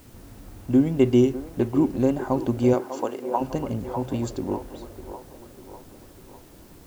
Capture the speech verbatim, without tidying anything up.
During the day, the group learn how to gear up for the mountain and how to use the ropes.